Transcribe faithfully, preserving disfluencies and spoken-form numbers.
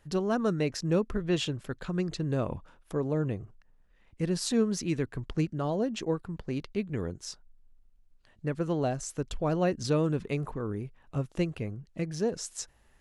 Dilemma makes no provision for coming to know, for learning. It assumes either complete knowledge or complete ignorance. Nevertheless, the twilight zone of inquiry, of thinking, exists.